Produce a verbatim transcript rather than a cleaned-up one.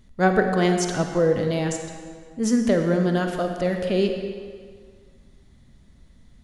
Robert glanced upward and asked, "Isn't there room enough up there, Kate?"